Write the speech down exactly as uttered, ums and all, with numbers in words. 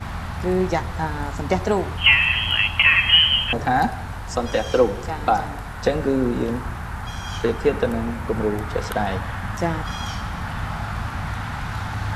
cứ dạ sân tét tru thá sân tét tru và chẳng cứ những việc thiết tên cùng rù chạy sài